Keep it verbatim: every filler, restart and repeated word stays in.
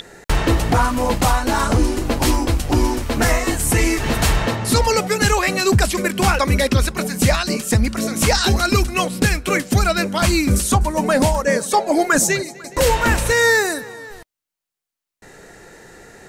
Vamos para la U, U, U, Messi. Somos los pioneros en educación virtual. También hay clases presencial y semipresencial, con alumnos dentro y fuera del país. Somos los mejores, somos U Messi. U Messi.